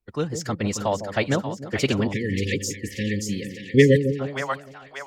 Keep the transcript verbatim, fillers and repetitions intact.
His company is called Kite Mill. They're taking wind power and heights. He's the founder and C E O.